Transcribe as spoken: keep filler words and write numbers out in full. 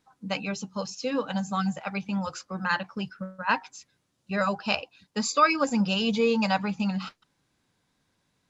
that you're supposed to, and as long as everything looks grammatically correct, you're okay. The story was engaging and everything, and